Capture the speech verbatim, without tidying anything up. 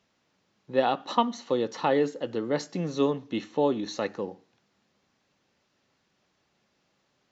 there are pumps for your tyres at the resting zone before you cycle